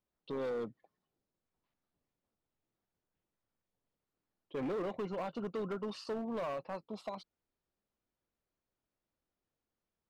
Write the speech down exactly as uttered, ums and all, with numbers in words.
对对，没有人会说啊，这个豆汁都馊了，它都发